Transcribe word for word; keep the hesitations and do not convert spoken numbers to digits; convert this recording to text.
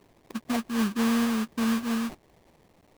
Because we gain some of them